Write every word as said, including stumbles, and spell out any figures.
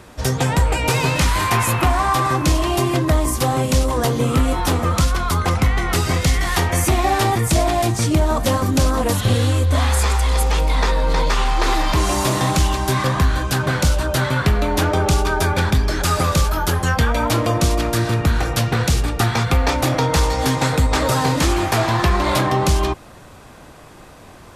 Вспоминай свою Лолиту, сердце чье давно разбито.